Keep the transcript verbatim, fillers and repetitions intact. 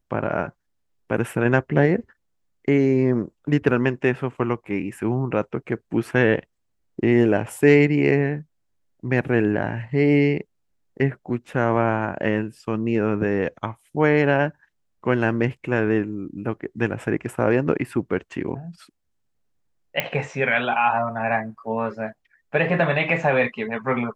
para, para estar en la playa. Y literalmente eso fue lo que hice. Hubo un rato que puse eh, la serie, me relajé, escuchaba el sonido de afuera con la mezcla del- lo que- de la serie que estaba viendo y súper chivo. Es que sí, relaja una gran cosa. Pero es que también hay que saber que ver, porque